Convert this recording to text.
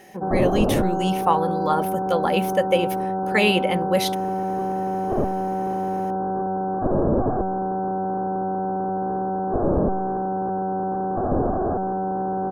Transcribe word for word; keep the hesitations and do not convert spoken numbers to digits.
really truly fall in love with the life that they've prayed and wished.